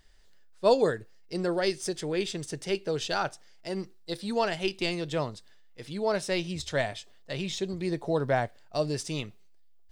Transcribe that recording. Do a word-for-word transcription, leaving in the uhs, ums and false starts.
forward in the right situations to take those shots. And if you want to hate Daniel Jones, if you want to say he's trash, that he shouldn't be the quarterback of this team,